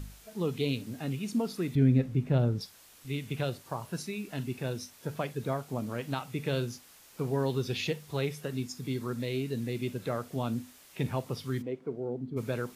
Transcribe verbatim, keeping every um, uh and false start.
Logain, and he's mostly doing it because the because prophecy and because to fight the Dark One, right? Not because the world is a shit place that needs to be remade, and maybe the Dark One can help us remake the world into a better